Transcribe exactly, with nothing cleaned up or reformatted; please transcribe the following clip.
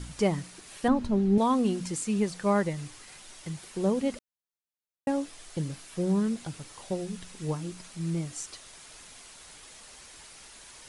Death felt a longing to see his garden and floated in the form of a cold white mist.